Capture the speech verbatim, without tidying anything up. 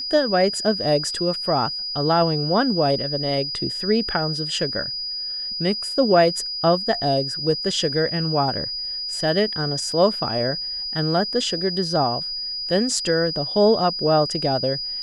the whites of eggs to a froth, allowing one white of an egg to three pounds of sugar. Mix the whites of the eggs with the sugar and water. Set it on a slow fire and let the sugar dissolve. Then stir the whole up well together